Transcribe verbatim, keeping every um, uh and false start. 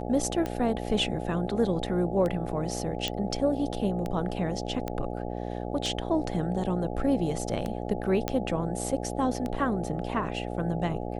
Mister Fred Fisher found little to reward him for his search until he came upon Kara's checkbook, which told him that on the previous day the Greek had drawn six thousand pounds in cash from the bank.